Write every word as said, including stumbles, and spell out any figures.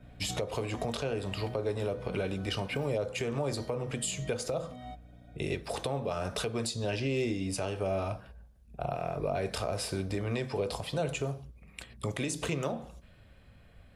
Jusqu'à preuve du contraire, ils n'ont toujours pas gagné la, la Ligue des Champions et actuellement, ils n'ont pas non plus de superstar. Et pourtant, bah, très bonne synergie et ils arrivent à, à, bah, être, à se démener pour être en finale, tu vois. Donc l'esprit, non.